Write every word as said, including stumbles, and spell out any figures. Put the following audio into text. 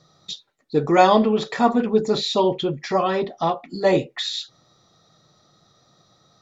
The ground was covered with the salt of dried-up lakes.